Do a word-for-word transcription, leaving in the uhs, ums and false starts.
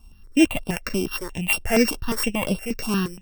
Look at that creature and suppose it possible if you can.